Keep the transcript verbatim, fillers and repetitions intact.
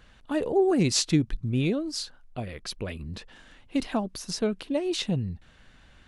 "I always stoop at meals," I explained. "It helps the circulation."